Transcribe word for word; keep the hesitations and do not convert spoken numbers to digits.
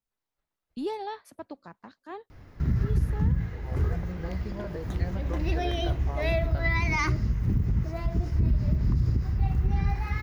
Iyalah, sepatu katak kan bisa. Oh, mending Nike mah ada enak dong.